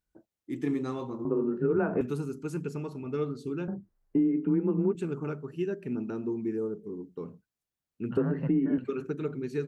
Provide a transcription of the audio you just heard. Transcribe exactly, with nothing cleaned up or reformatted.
y terminamos mandándolos del celular. Entonces después empezamos a mandarlos del celular y tuvimos mucha mejor acogida que mandando un video de productor. Entonces, ah, sí, y con respecto a lo que me decías